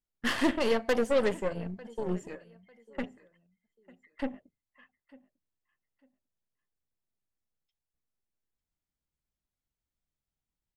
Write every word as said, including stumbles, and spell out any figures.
やっぱりそうですよね。そうですよね。